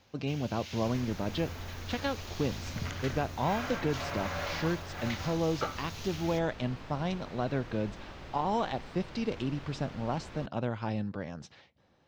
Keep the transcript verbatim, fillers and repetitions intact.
game without blowing your budget? Check out Quince. They've got all the good stuff, shirts and polos, activewear, and fine leather goods, all at fifty to eighty percent less than other high-end brands.